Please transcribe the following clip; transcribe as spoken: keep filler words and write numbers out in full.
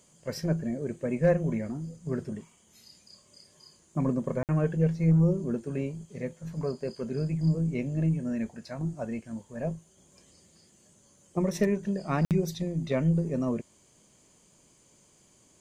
പ്രശ്നത്തിന് ഒരു പരിഹാരം കൂടിയാണ് വെളുത്തുള്ളി. നമ്മളിന്ന് പ്രധാനമായിട്ടും ചർച്ച ചെയ്യുന്നത് വെളുത്തുള്ളി രക്തസമ്മർദ്ദത്തെ പ്രതിരോധിക്കുന്നത് എങ്ങനെ എന്നതിനെക്കുറിച്ചാണ്. അതിലേക്ക് നമുക്ക് വരാം. നമ്മുടെ ശരീരത്തിൽ ആൻറ്റിയോസ്റ്റിൻ രണ്ട് എന്ന ഒരു